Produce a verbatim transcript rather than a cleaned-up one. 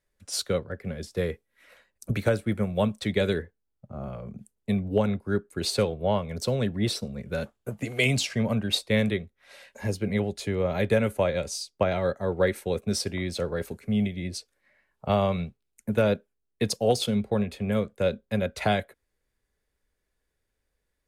Scout Recognized Day. Because we've been lumped together um, in one group for so long, and it's only recently that the mainstream understanding has been able to uh, identify us by our, our rightful ethnicities, our rightful communities, um, that it's also important to note that an attack